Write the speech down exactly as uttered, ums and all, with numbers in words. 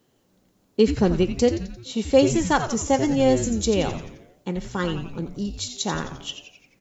If convicted, she faces up to seven years in jail and a fine on each charge.